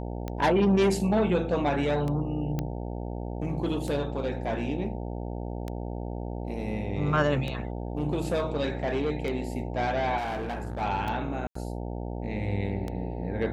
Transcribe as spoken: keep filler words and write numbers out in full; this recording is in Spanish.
Ahí mismo yo tomaría un, un crucero por el Caribe. Eh, Madre mía. Un crucero por el Caribe que visitara las Bahamas, eh,